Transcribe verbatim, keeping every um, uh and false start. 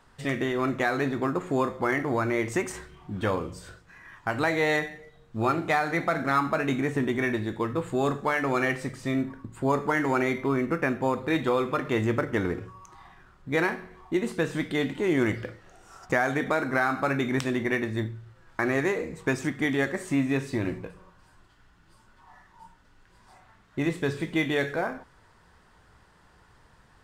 one calorie is equal to four point one eight six joules. అట్లాగే one calorie per gram per degree centigrade is equal to four point one eight six into four point one eight two into ten power three joule per kg per Kelvin. ఓకేనా, ఇది specific హీట్కి unit. Calorie per gram per degree centigrade అనేది specific heat యొక్క సీజిఎస్ unit. ఇది specific heat యొక్క